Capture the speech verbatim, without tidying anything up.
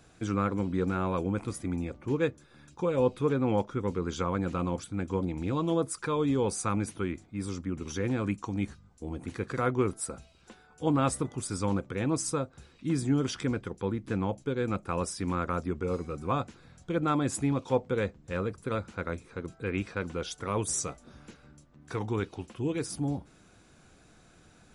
Međunarodnog bijenala umetnosti minijature, koja je otvorena u okviru obeležavanja Dana opštine Gornji Milanovac, kao i o osamnaestoj izložbi Udruženja likovnih umetnika Kragujevca, o nastavku sezone prenosa iz njujorške Metropoliten opere na talasima Radio Beograda dva. Pred nama je snimak opere Elektra Richarda Straussa. Krugove kulture smo